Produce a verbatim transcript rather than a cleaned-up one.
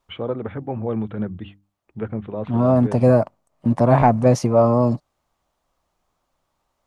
الشعراء اللي بحبهم هو المتنبي، ده كان في العصر اه انت العباسي. كده، انت رايح عباسي بقى اه.